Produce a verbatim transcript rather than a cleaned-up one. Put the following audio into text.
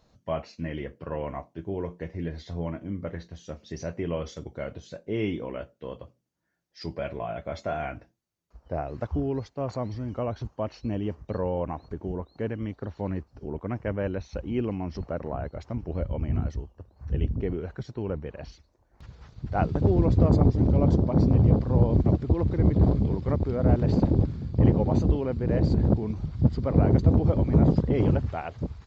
Buds neljä Pro-nappikuulokkeet hiljaisessa huoneympäristössä sisätiloissa, kun käytössä ei ole tuota superlaajakaista ääntä. Tältä kuulostaa Samsungin Galaxy Buds neljä Pro-nappikuulokkeiden mikrofonit ulkona kävellessä ilman superlaajakaistan puheominaisuutta, eli kevyehkössä tuulen vedessä. Tältä kuulostaa Samsungin Galaxy Buds neljä Pro-nappikuulokkeiden mikrofonit ulkona pyöräillessä, eli kovassa tuulen vedessä, kun superlaajakaistan puheominaisuus ei ole päällä.